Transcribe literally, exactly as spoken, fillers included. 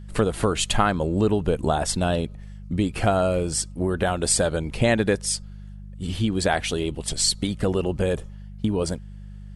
for the first time a little bit last night because we're down to seven candidates. He was actually able to speak a little bit. He wasn't